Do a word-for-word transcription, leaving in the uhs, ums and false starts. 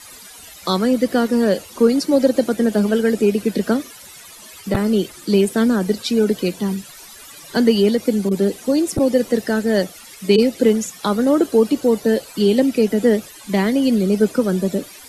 அவன் எதுக்காக குயின்ஸ் மோதிரத்தை பத்தின தகவல்களை தேடிக்கிட்டு இருக்கான்? டேனி லேசான அதிர்ச்சியோடு கேட்டான். அந்த ஏலத்தின் போது குயின்ஸ் மோதிரத்திற்காக தேவ் பிரின்ஸ் அவனோடு போட்டி போட்டு ஏலம் கேட்டது டேனியின் நினைவுக்கு வந்தது.